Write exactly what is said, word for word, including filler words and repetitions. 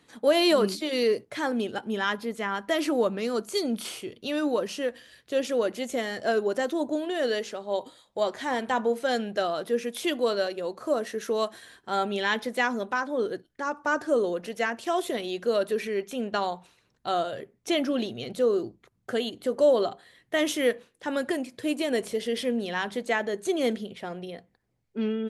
我也有嗯去看米拉米拉之家，但是我没有进去，因为我是就是我之前呃我在做攻略的时候，我看大部分的就是去过的游客是说，呃米拉之家和巴特罗巴巴特罗之家挑选一个就是进到呃建筑里面就可以就够了，但是他们更推荐的其实是米拉之家的纪念品商店。